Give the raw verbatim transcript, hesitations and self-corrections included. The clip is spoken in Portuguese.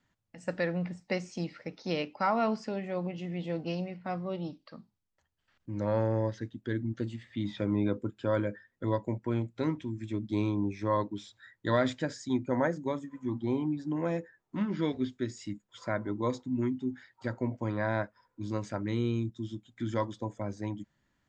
essa pergunta específica, que é: qual é o seu jogo de videogame favorito? Nossa, que pergunta difícil, amiga, porque olha, eu acompanho tanto videogame, jogos. Eu acho que assim, o que eu mais gosto de videogames não é um jogo específico, sabe? Eu gosto muito de acompanhar os lançamentos, o que que os jogos estão fazendo